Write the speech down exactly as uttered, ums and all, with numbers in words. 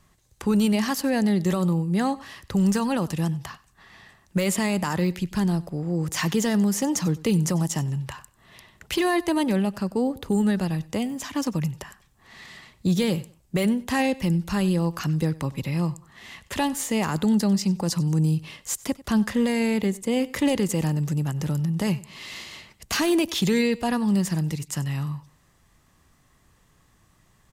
본인의 하소연을 늘어놓으며 동정을 얻으려 한다. 매사에 나를 비판하고 자기 잘못은 절대 인정하지 않는다. 필요할 때만 연락하고 도움을 바랄 땐 사라져버린다. 이게 멘탈 뱀파이어 감별법이래요. 프랑스의 아동정신과 전문의 스테판 클레르제, 클레르제라는 분이 만들었는데 타인의 기를 빨아먹는 사람들 있잖아요.